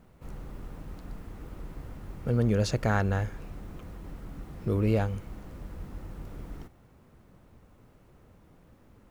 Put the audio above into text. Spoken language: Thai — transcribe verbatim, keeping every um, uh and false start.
มันมันอยู่ราชการนะรู้หรือยัง